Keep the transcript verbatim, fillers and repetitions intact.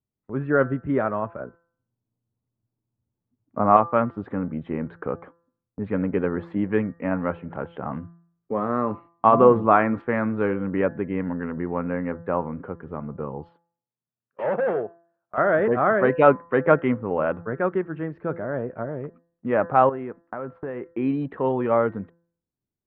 Who's your M V P on offense? On offense, it's going to be James Cook. He's going to get a receiving and rushing touchdown. Wow. All those Lions fans that are going to be at the game are going to be wondering if Dalvin Cook is on the Bills. Oh, all right, break, all right. Breakout, breakout game for the lad. Breakout game for James Cook. All right, all right. Yeah, probably, I would say eighty total yards and